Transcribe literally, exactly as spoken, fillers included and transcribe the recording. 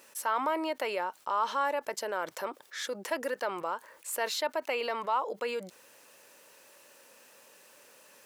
सामान्यतया आहारपचनार्थं शुद्धघृतं वा सर्षपतैलं वा उपयुज्य